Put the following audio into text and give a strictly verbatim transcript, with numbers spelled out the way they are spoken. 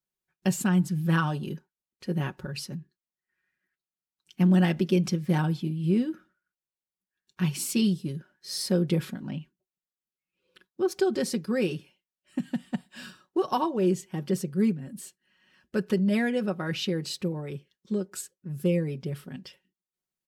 assigns value to that person. And when I begin to value you, I see you so differently. We'll still disagree. We'll always have disagreements, but the narrative of our shared story looks very different.